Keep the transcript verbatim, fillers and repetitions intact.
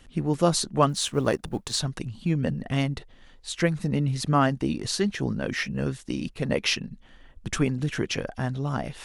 He will thus at once relate the book to something human and strengthen in his mind the essential notion of the connection between literature and life.